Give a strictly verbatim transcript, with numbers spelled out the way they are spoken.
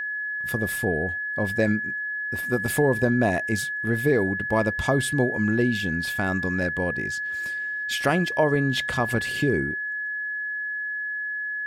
for the four of them, that the four of them met, is revealed by the post-mortem lesions found on their bodies. Strange orange-covered hue